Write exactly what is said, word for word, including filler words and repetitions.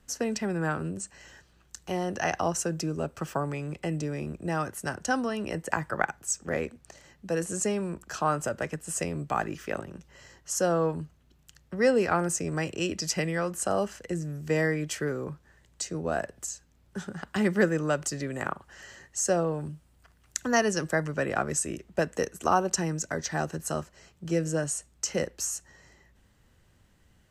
spending time in the mountains. And I also do love performing and doing, now it's not tumbling, it's acrobats, right? But it's the same concept, like it's the same body feeling. So really, honestly, my eight to ten year old self is very true to what I really love to do now. So, and that isn't for everybody, obviously, but a lot of times our childhood self gives us tips